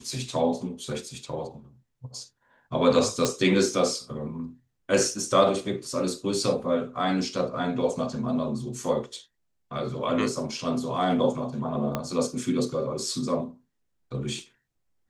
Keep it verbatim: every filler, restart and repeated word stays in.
fünfzigtausend, sechzigtausend. Was. Aber das, das Ding ist, dass ähm, es ist dadurch wirkt es alles größer, weil eine Stadt, ein Dorf nach dem anderen so folgt. Also alles am Strand, so ein Dorf nach dem anderen. Dann hast du das Gefühl, das gehört alles zusammen. Dadurch